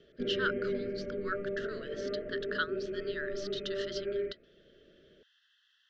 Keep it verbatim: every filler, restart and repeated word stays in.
Chuck holds the work truest that comes the nearest to fitting it.